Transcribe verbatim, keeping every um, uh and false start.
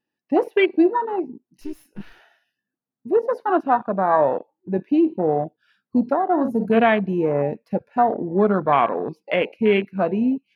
This week we want to just we just want to talk about the people who thought it was a good idea to pelt water bottles at Kid Cudi